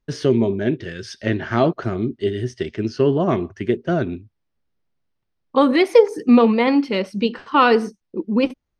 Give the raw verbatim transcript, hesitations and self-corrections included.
is so momentous, and how come it has taken so long to get done? Well, this is momentous because with